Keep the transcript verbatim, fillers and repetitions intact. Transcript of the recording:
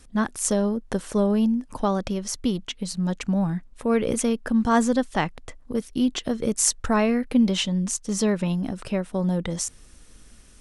Not so, the flowing quality of speech is much more, for it is a composite effect, with each of its prior conditions deserving of careful notice.